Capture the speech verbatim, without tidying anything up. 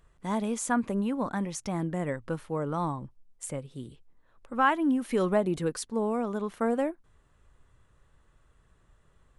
"That is something you will understand better before long," said he, "providing you feel ready to explore a little further."